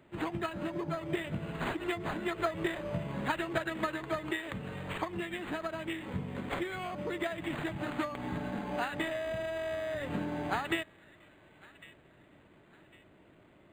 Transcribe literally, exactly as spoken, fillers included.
성간 선거 가운데 십년 십년 가운데 가정 가정 마정 가운데 성령의 사바람이 주여 불가하기 시작해서 아멘 아멘.